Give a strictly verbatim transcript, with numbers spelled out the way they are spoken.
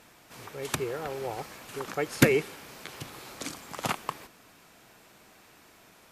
Right here, I'll walk. Feel quite safe.